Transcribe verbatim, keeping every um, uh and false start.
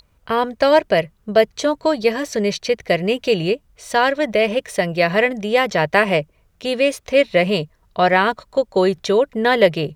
आमतौर पर, बच्चों को यह सुनिश्चित करने के लिए सार्वदैहिक संज्ञाहरण दिया जाता है कि वे स्थिर रहें और आँख को कोई चोट न लगे।